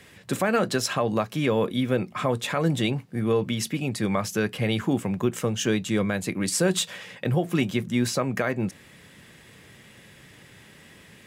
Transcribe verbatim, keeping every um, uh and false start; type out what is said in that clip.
To find out just how lucky or even how challenging, we will be speaking to Master Kenny Hu from Good Feng Shui Geomantic Research and hopefully give you some guidance.